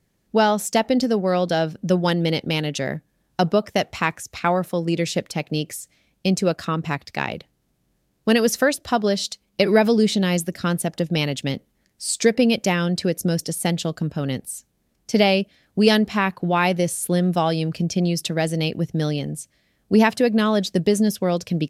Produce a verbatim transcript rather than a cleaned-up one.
Well, step into the world of The One-Minute Manager, a book that packs powerful leadership techniques into a compact guide. When it was first published, it revolutionized the concept of management, stripping it down to its most essential components. Today, we unpack why this slim volume continues to resonate with millions. We have to acknowledge the business world can be